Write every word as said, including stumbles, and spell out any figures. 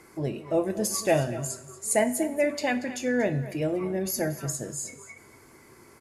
over the stones, sensing their temperature and feeling their surfaces.